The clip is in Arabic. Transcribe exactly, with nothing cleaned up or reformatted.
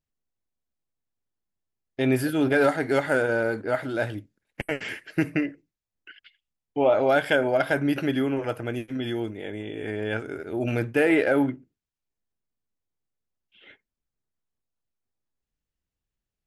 ان زيزو جا- راح راح راح للاهلي. و- واخد واخد مية مليون ولا تمانين مليون يعني. آه، ومتضايق قوي.